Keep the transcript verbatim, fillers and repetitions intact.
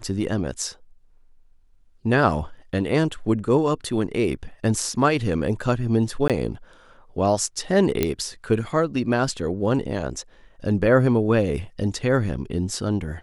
to the emmets. Now an ant would go up to an ape and smite him and cut him in twain, whilst ten apes could hardly master one ant and bear him away and tear him in sunder.